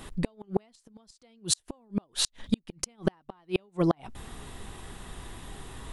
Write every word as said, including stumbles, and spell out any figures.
Going west, the Mustang was foremost. You can tell that by the overlap.